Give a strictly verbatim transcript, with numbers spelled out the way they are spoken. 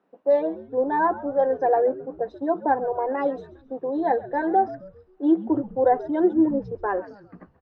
Ell donava poders a la Diputació per nomenar i substituir alcaldes i corporacions municipals.